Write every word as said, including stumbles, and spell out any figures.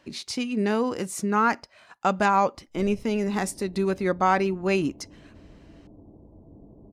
H T, no, it's not about anything that has to do with your body weight.